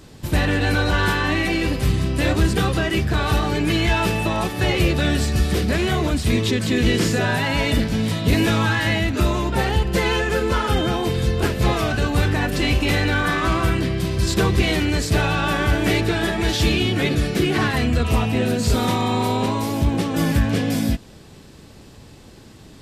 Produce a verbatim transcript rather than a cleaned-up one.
Better than alive. There was nobody calling me up for favors, and no one's future to decide. You know I'd go back there tomorrow, but for the work I've taken on, stoking the Star Maker machinery behind the popular song.